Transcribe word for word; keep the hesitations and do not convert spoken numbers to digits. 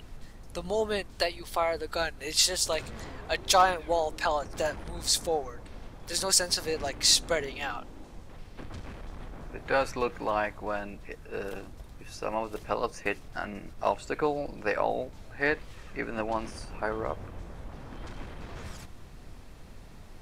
The moment that you fire the gun, it's just like a giant wall of pellets that moves forward. There's no sense of it like spreading out. It does look like when uh, if some of the pellets hit an obstacle, they all hit, even the ones higher up.